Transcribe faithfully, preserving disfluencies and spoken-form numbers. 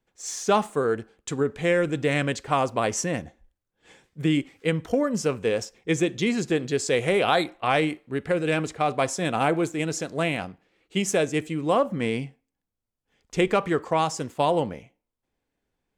suffered to repair the damage caused by sin. The importance of this is that Jesus didn't just say, hey, I, I repair the damage caused by sin. I was the innocent lamb. He says, if you love me, take up your cross and follow me.